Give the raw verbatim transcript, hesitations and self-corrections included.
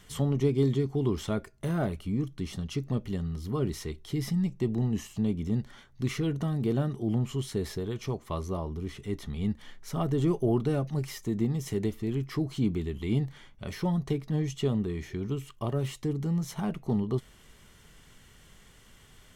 Sonuca gelecek olursak, eğer ki yurt dışına çıkma planınız var ise kesinlikle bunun üstüne gidin. Dışarıdan gelen olumsuz seslere çok fazla aldırış etmeyin. Sadece orada yapmak istediğiniz hedefleri çok iyi belirleyin. Ya şu an teknoloji çağında yaşıyoruz. Araştırdığınız her konuda